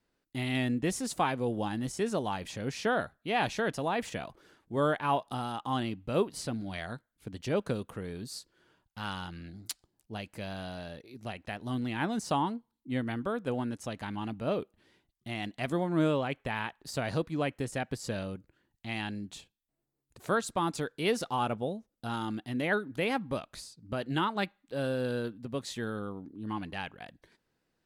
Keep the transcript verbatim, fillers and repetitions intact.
And this is five oh one. This is a live show. Sure. Yeah, sure. It's a live show. We're out uh, on a boat somewhere for the Joko cruise. Um, like uh, like that Lonely Island song. You remember? The one that's like, I'm on a boat. And everyone really liked that. So I hope you like this episode. And the first sponsor is Audible. Um, and they're they have books, but not like uh, the books your your mom and dad read.